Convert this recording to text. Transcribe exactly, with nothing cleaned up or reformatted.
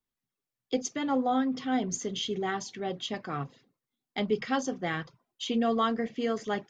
It's been a long time since she last read Chekhov, and because of that, she no longer feels like